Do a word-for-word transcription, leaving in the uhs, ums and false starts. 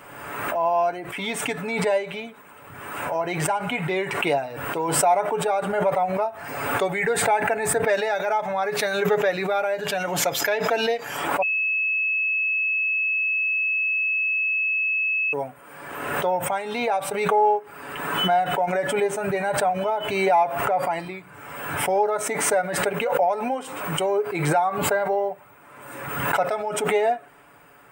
और फीस कितनी जाएगी और एग्ज़ाम की डेट क्या है, तो सारा कुछ आज मैं बताऊंगा। तो वीडियो स्टार्ट करने से पहले अगर आप हमारे चैनल पे पहली बार आए तो चैनल को सब्सक्राइब कर ले। तो फाइनली आप सभी को मैं कॉन्ग्रेचुलेसन देना चाहूँगा कि आपका फाइनली फोर और सिक्स सेमेस्टर के ऑलमोस्ट जो एग्ज़ाम्स हैं वो ख़त्म हो चुके हैं।